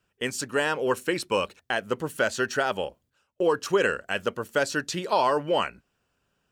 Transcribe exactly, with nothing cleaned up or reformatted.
Instagram or Facebook at The Professor Travel, or Twitter at The Professor T R one.